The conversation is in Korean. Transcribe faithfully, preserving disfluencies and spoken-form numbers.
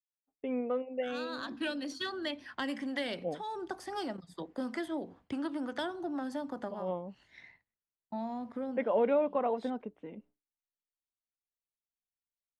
아, 아, 딩동댕. 그러네. 쉬었네. 아니, 근데 어, 처음 딱 생각이 안 났어. 그냥 계속 빙글빙글 다른 것만 생각하다가, 어. 아, 그러네. 되게 어려울 거라고 생각했지.